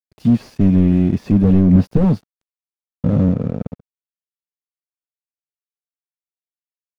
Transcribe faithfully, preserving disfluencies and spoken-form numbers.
c'est essayer d'aller au Masters. Euh,